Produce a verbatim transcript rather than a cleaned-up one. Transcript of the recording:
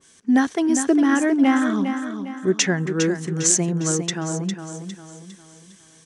Nothing is Nothing the matter, is the matter now, now, returned Ruth in the same low tone.